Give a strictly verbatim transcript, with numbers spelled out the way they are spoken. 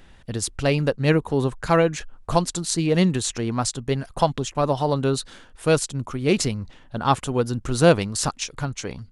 It is plain that miracles of courage, constancy, and industry must have been accomplished by the Hollanders, first in creating and afterwards in preserving such a country.